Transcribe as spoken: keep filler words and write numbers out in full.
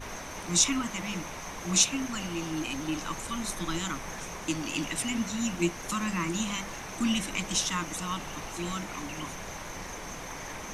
مش حلوة تمامًا، ومش حلوة لل للأطفال الصغيّرة، ال الأفلام دي بيتفرّج عليها كل فئات الشعب، سواء أطفال أو